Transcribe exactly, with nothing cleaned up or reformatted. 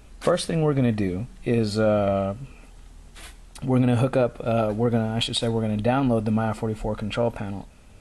First thing we're going to do is uh, we're going to hook up, uh, we're going to, I should say, we're going to download the Maya forty-four control panel.